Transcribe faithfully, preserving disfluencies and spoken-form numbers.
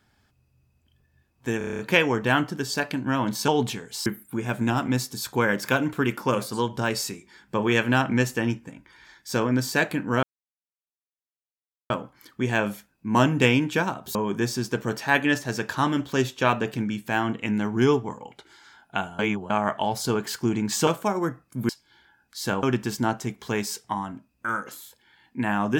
The, okay, we're down to the second row, and soldiers. We have not missed a square. It's gotten pretty close, a little dicey, but we have not missed anything. So in the second row, we have mundane jobs. So this is the protagonist has a commonplace job that can be found in the real world. Uh, we are also excluding, so far we're, so it does not take place on Earth. Now, this